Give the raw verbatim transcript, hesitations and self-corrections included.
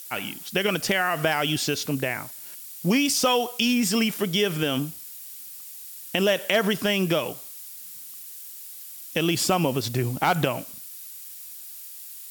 values. They're going to tear our value system down. We so easily forgive them and let everything go. At least some of us do. I don't.